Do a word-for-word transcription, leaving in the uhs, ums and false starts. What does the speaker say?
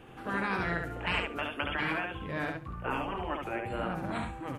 For another. Hey, Mister Travis? Yeah? Uh, one more thing. Uh,